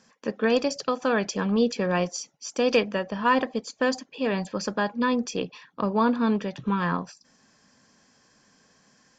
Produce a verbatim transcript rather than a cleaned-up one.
The greatest authority on meteorites stated that the height of its first appearance was about ninety or one hundred miles.